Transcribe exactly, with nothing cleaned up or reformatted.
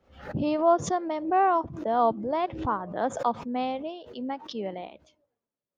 He was a member of the Oblate Fathers of Mary Immaculate.